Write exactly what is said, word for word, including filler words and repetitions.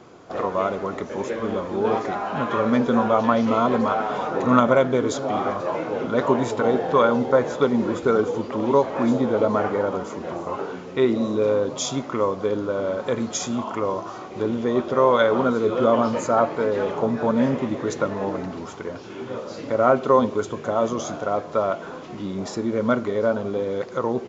trovare qualche posto di lavoro che naturalmente non va mai male, ma non avrebbe respiro. L'ecodistretto è un pezzo dell'industria del futuro, quindi della Marghera del futuro, e il ciclo del riciclo del vetro è una delle più avanzate componenti di questa nuova industria. Peraltro in questo caso si tratta di inserire Marghera nelle rotte